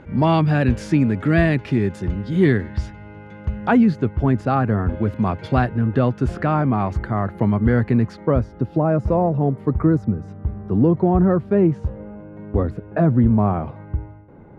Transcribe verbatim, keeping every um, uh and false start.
Mom hadn't seen the grandkids in years. I used the points I'd earned with my Platinum Delta SkyMiles card from American Express to fly us all home for Christmas. The look on her face, worth every mile.